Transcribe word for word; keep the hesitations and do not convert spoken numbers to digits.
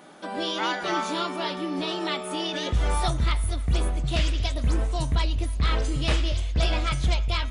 Anything genre you name, I did it. So hot, sophisticated, got the roof on fire 'cause I created. Later hot track, I